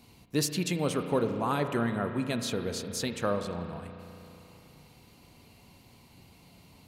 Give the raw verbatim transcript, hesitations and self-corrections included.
This teaching was recorded live during our weekend service in Saint Charles, Illinois.